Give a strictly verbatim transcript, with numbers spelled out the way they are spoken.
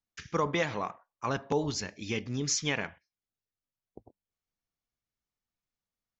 Proběhla, ale pouze jedním směrem.